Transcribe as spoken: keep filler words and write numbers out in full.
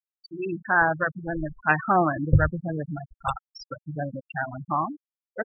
We have Representative Kai Holland, Representative Mike Cox, Representative Carolyn Hong,